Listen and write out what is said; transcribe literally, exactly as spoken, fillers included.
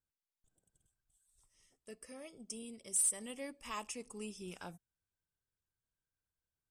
The current dean is Senator Patrick Leahy of